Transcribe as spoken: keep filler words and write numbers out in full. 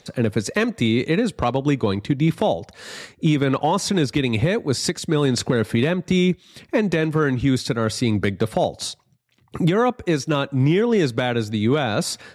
And if it's empty, it is probably going to default. Even Austin is getting hit with six million square feet empty, and Denver and Houston are seeing big defaults. Europe is not nearly as bad as the U S.